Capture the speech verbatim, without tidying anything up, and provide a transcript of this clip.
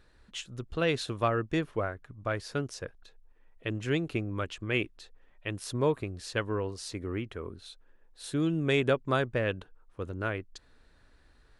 the place of our bivouac by sunset, and drinking much mate, and smoking several cigaritos, soon made up my bed for the night.